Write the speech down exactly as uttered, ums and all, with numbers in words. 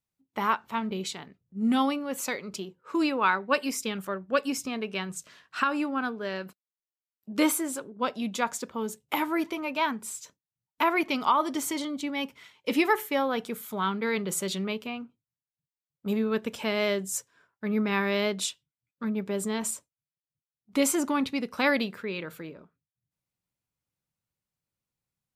that foundation, knowing with certainty who you are, what you stand for, what you stand against, how you want to live. This is what you juxtapose everything against. Everything, all the decisions you make. If you ever feel like you flounder in decision-making, maybe with the kids or in your marriage or in your business, this is going to be the clarity creator for you.